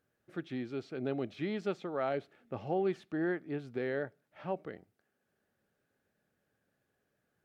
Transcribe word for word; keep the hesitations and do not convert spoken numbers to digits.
for Jesus, and then when Jesus arrives, the Holy Spirit is there helping.